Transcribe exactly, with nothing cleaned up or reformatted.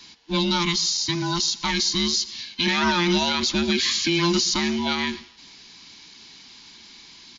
We'll notice similar spaces in our own lives where we feel the same way.